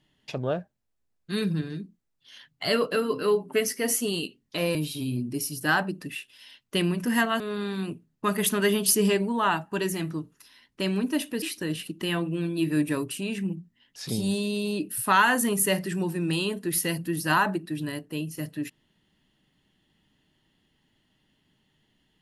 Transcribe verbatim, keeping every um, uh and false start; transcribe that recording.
não é? Uhum. Eu, eu, eu penso que assim, é, de- desses hábitos tem muito relação com a questão da gente se regular. Por exemplo, tem muitas pessoas que têm algum nível de autismo Sim. que fazem certos movimentos, certos hábitos, né? Tem certos